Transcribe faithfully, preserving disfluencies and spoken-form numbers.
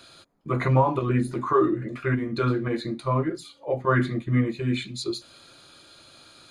The commander leads the crew, including designating targets, operating communication systems,